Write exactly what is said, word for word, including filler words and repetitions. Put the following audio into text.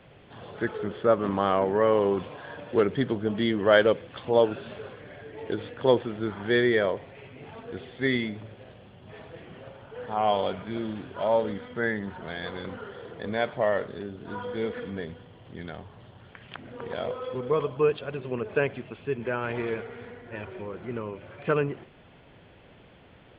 six and seven mile road where the people can be right up close, as close as this video, to see how I do all these things, man, and and that part is, is good for me, you know. Yeah. Well, Brother Butch, I just want to thank you for sitting down here and for, you know, telling